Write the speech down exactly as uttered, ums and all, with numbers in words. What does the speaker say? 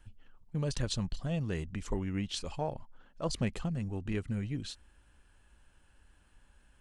We must have some plan laid before we reach the hall, else my coming will be of no use.